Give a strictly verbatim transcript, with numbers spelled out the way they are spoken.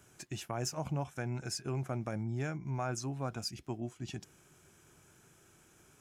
Ich weiß auch noch, wenn es irgendwann bei mir mal so war, dass ich berufliche